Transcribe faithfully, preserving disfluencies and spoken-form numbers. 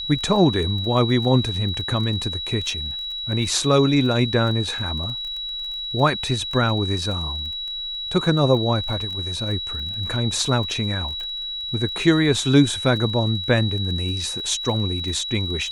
We told him why we wanted him to come into the kitchen, and he slowly laid down his hammer, wiped his brow with his arm, took another wipe at it with his apron, and came slouching out, with a curious loose vagabond bend in the knees that strongly distinguished